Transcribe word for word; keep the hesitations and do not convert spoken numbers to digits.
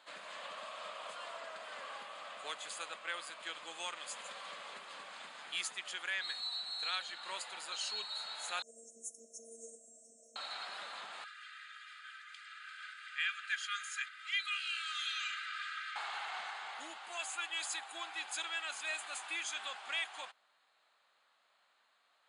Ko će sada preuzeti odgovornost? Ističe vreme, traži prostor za šut. Sad... Evo te šanse. I gol! U poslednjoj sekundi Crvena zvezda stiže do preko